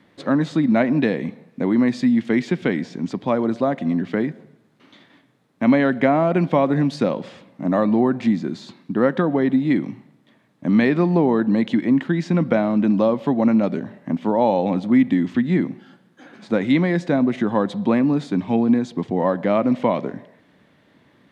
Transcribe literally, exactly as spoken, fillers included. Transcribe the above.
earnestly night and day, that we may see you face to face and supply what is lacking in your faith. Now may our God and Father himself and our Lord Jesus direct our way to you, and may the Lord make you increase and abound in love for one another and for all as we do for you, so that he may establish your hearts blameless in holiness before our God and Father